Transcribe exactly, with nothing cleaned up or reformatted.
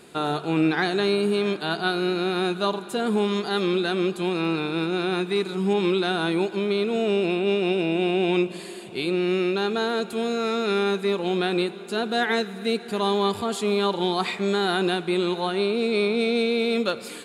عليهم أأنذرتهم أم لم تنذرهم لا يؤمنون إنما تنذر من اتبع الذكر وخشي الرحمن بالغيب